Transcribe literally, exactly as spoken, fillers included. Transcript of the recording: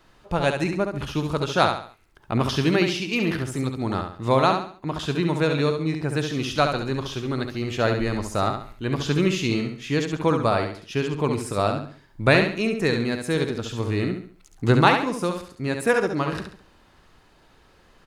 פרדיגמת מחשוב חדשה. המחשבים האישיים נכנסים לתמונה, ועולם המחשבים עובר להיות מכזה שנשלט על ידי מחשבים ענקיים ש-איי בי אם עושה, למחשבים אישיים שיש בכל בית, שיש בכל משרד, בהם אינטל מייצרת את השבבים, ומייקרוסופט מייצרת את מערכת